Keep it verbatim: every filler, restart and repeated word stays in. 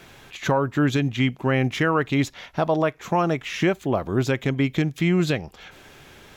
Chargers and Jeep Grand Cherokees have electronic shift levers that can be confusing.